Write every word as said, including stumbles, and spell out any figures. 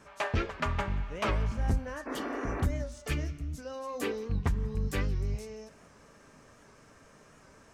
There's a natural mystic flowing through the air.